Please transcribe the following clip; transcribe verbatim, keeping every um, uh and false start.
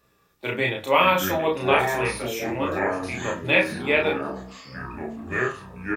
Der binne twa soarten nachtflinters sjoen dy't noch net earder